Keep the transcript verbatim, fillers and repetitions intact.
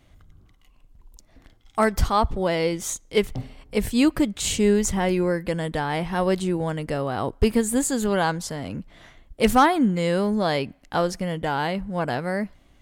Our top ways, if if you could choose how you were gonna die, how would you want to go out? Because this is what I'm saying. If I knew, like, I was gonna die, whatever,